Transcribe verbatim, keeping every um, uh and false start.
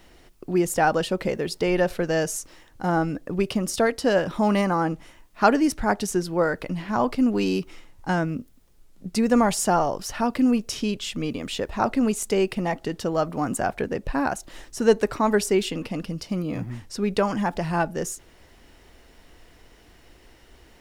we establish, okay, there's data for this. Um, we can start to hone in on how do these practices work and how can we um, do them ourselves? How can we teach mediumship? How can we stay connected to loved ones after they've passed so that the conversation can continue? Mm-hmm. So we don't have to have this